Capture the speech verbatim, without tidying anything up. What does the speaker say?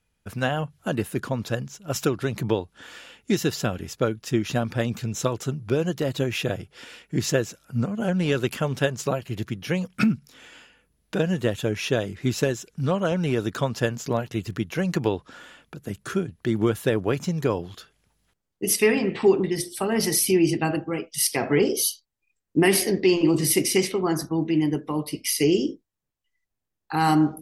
now, and if the contents are still drinkable. Yousef Saudi spoke to champagne consultant Bernadette O'Shea, who says not only are the contents likely to be drink... Bernadette O'Shea, who says not only are the contents likely to be drinkable, but they could be worth their weight in gold. It's very important because it follows a series of other great discoveries, most of them being, or the successful ones have all been in the Baltic Sea. Um,